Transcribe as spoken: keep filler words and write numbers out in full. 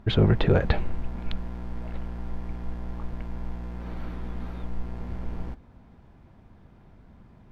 over to it.